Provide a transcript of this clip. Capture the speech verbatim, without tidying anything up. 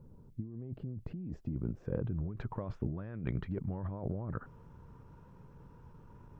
You were making tea, Stephen said, and went across the landing to get more hot water.